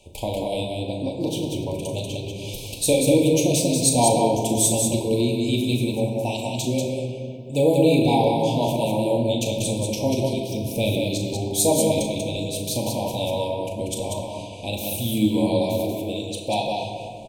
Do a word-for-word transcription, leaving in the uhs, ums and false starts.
colour, and lots of different dimensions. So it's very interesting to Star Wars to some degree, even if you want that to it. They're only about half an hour long each episode, so try to keep them fairly reasonable. Some are twenty minutes, some are half an hour long, most are, and a few are like forty minutes, but